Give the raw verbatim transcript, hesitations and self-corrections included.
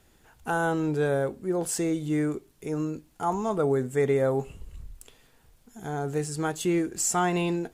and uh, we'll see you in another video. Uh, this is Matthew signing